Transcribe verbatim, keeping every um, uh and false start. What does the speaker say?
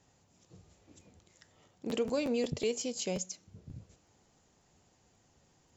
другой мир третья часть